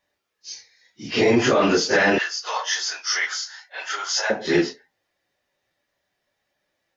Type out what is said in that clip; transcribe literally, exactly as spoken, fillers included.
He came to understand its dodges and tricks and to accept it.